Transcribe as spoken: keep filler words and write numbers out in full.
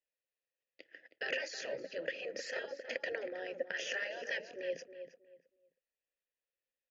Y rheswm yw'r hinsawdd economaidd a llai o ddefnydd.